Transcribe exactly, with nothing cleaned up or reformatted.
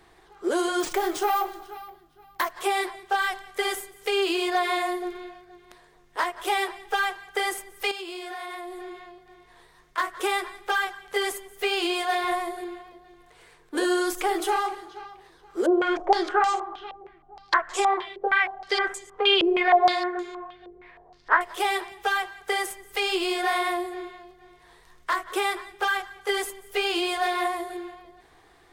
Lose control, I can't fight this feeling. I can't fight this feeling. I can't fight this feeling. Lose control, lose control. I can't fight this feeling. I can't fight this feeling. I can't fight this feeling.